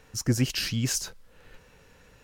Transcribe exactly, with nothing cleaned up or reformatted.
ins Gesicht schießt.